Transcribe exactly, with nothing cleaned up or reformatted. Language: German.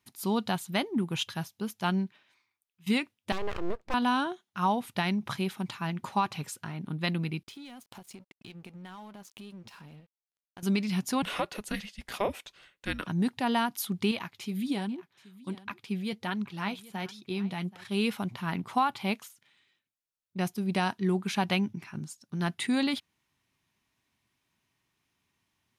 so, dass wenn du gestresst bist, dann wirkt deine Amygdala auf deinen präfrontalen Kortex ein. Und wenn du meditierst, passiert eben genau das Gegenteil. Also Meditation hat tatsächlich die Kraft, deine Amygdala zu deaktivieren und aktiviert dann gleichzeitig eben deinen präfrontalen Kortex, dass du wieder logischer denken kannst. Und natürlich